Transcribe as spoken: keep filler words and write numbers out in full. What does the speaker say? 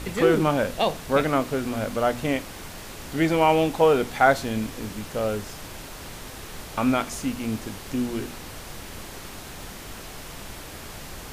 It clears my head. Oh. Okay. Working out clears my head. But I can't. The reason why I won't call it a passion is because I'm not seeking to do it